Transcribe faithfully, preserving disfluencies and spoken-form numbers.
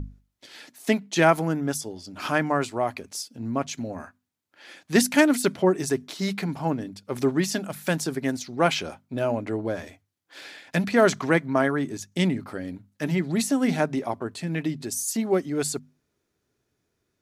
Think Javelin missiles and HIMARS rockets, and much more. This kind of support is a key component of the recent offensive against Russia now underway. N P R's Greg Myrie is in Ukraine, and he recently had the opportunity to see what U S